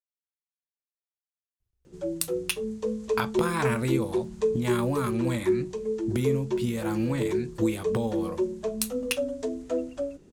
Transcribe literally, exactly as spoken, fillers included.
Apar aryo nyawa angwen bino pyera angwen wi aboro.